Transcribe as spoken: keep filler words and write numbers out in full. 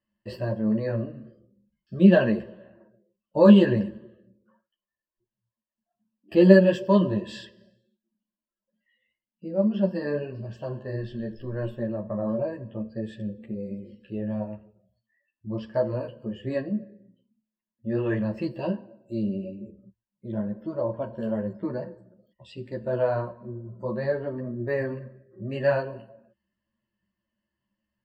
esta reunión, mírale, óyele. ¿Qué le respondes? Y vamos a hacer bastantes lecturas de la palabra, entonces el que quiera buscarlas, pues bien, yo doy la cita y, y la lectura o parte de la lectura. Así que para poder ver, mirar